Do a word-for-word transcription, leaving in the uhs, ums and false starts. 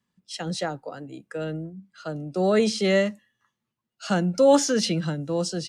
乡下管理跟很多一些很多事情很多事情